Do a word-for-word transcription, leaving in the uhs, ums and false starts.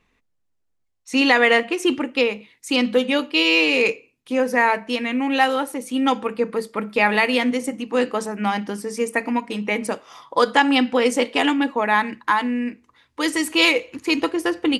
Sí, la verdad que sí, porque siento yo que, que, o sea, tienen un lado asesino, porque pues, porque hablarían de ese tipo de cosas, ¿no? Entonces sí está como que intenso. O también puede ser que a lo mejor han, han, pues es que siento que estas películas